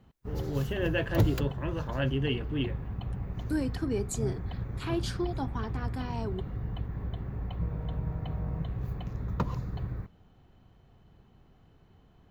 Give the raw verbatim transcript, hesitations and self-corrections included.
我现在在看地图，房子好像离得也不远。对，特别近。开车的话，大概五。